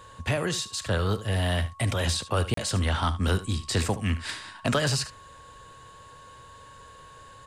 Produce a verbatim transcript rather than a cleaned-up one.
Paris, skrevet af Andreas Odbjerg, som jeg har med i telefonen. Andreas har skrevet